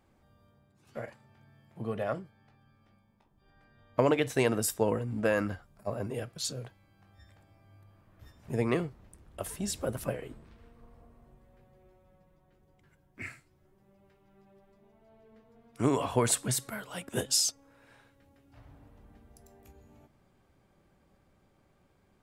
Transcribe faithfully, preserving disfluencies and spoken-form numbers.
All right, we'll go down. I want to get to the end of this floor, and then I'll end the episode. Anything new? A feast by the fire. Ooh, a hoarse whisper like this.